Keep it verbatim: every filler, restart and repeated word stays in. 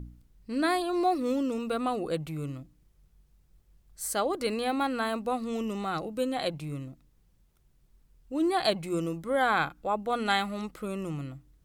Nan mmɔho num bɛma wo aduonu. Sa wo de nneɛma nan bɔ ho num a wobenya aduonu. Wonya aduonu bere a wabɔ nan ho mprenum no.